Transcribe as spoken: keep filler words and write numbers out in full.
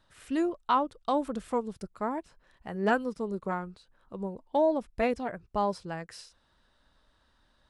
flew out over the front of the cart and landed on the ground, among all of Peter and Paul's legs.